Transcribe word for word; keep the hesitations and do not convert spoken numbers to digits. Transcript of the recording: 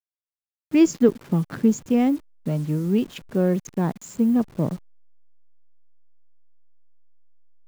Please look for Christian when you reach Girl Scouts Singapore.